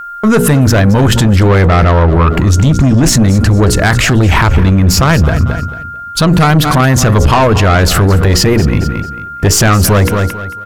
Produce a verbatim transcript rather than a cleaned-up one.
One of the things I most enjoy about our work is deeply listening to what's actually happening inside them. Sometimes clients have apologized for what they say to me. This sounds like